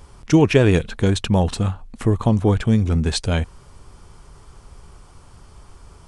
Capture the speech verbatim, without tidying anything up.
George Eliot goes to Malta for a convoy to England this day.